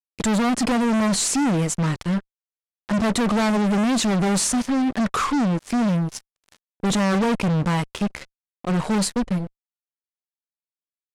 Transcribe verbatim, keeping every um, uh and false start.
It was altogether a most serious matter, and partook rather of the nature of those subtle and cruel feelings which are awakened by a kick or a horse whipping.